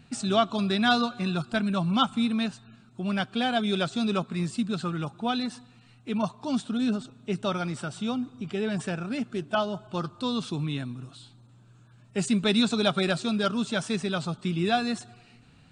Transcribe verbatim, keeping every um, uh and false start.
lo ha condenado en los términos más firmes como una clara violación de los principios sobre los cuales hemos construido esta organización y que deben ser respetados por todos sus miembros. Es imperioso que la Federación de Rusia cese las hostilidades